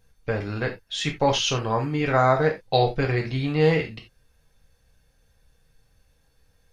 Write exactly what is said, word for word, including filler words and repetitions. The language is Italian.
Pelle si possono ammirare opere lignee di